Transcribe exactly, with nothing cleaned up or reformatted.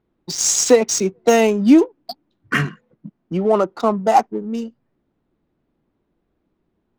Sexy thing, you you wanna come back with me?